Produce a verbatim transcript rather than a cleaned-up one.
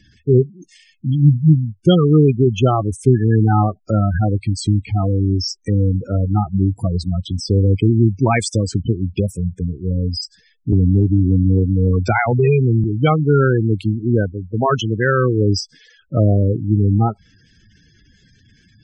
it, you've done a really good job of figuring out uh, how to consume calories and uh, not move quite as much. And so, like, your lifestyle is completely different than it was, you know, maybe when you were more dialed in and you're younger, and like, you, yeah, the, the margin of error was, uh, you know, not